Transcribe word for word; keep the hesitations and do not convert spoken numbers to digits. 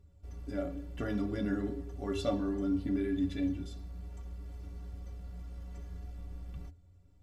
Yeah, during the winter or summer when humidity changes.